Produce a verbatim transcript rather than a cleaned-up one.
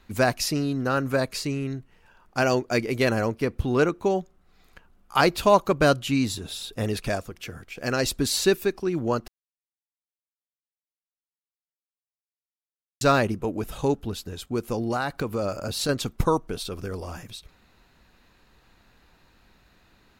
vaccine, non-vaccine. I don't, again, I don't get political. I talk about Jesus and his Catholic Church, and I specifically want anxiety, but with hopelessness, with a lack of a, a sense of purpose of their lives.